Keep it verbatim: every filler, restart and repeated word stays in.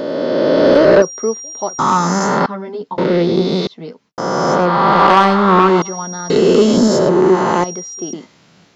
The proof pod is currently operating Israel and buying marijuana to the United States.